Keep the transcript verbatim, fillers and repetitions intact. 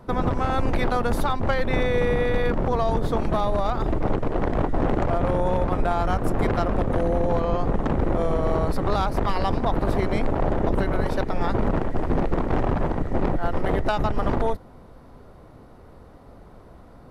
Teman-teman, kita udah sampai di Pulau Sumbawa. Baru mendarat sekitar pukul uh, sebelas malam waktu sini, waktu Indonesia Tengah. Dan kita akan menempuh